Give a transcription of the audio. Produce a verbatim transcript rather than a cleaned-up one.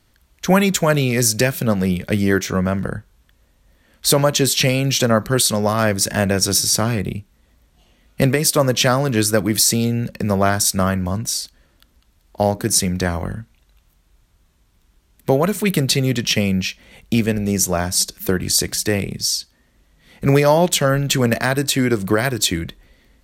twenty twenty is definitely a year to remember. So much has changed in our personal lives and as a society. And based on the challenges that we've seen in the last nine months, all could seem dour. But what if we continue to change even in these last thirty-six days? And we all turn to an attitude of gratitude